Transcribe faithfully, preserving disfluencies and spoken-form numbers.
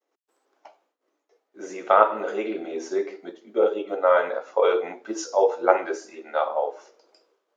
Sie warten regelmäßig mit überregionalen Erfolgen bis auf Landesebene auf.